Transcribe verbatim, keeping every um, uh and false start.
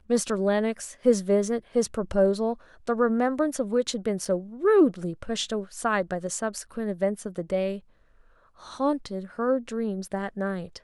Mister Lennox, his visit, his proposal, the remembrance of which had been so rudely pushed aside by the subsequent events of the day, haunted her dreams that night.